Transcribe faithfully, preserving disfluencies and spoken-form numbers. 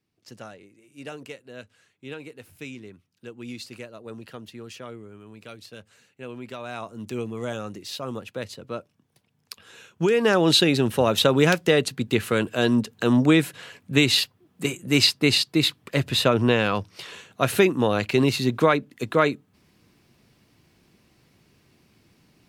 today. You don't get the you don't get the feeling that we used to get, like when we come to your showroom and we go to, you know, when we go out and do them around. It's so much better. But we're now on season five, so we have dared to be different. And and with this this this this episode now, I think, Mike, and this is a great a great